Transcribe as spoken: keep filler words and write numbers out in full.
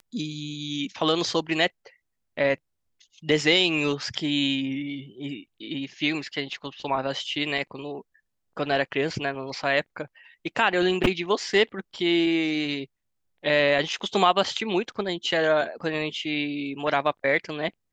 e falando sobre, né, é, desenhos que, e, e filmes que a gente costumava assistir, né, quando, quando era criança, né, na nossa época. E, cara, eu lembrei de você porque é, a gente costumava assistir muito quando a gente era, quando a gente morava perto, né?